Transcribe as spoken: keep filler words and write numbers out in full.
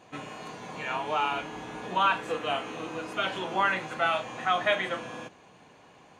You know, uh, lots of them with special warnings about how heavy the